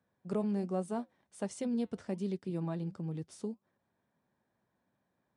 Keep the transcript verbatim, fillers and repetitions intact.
Огромные глаза совсем не подходили к ее маленькому лицу,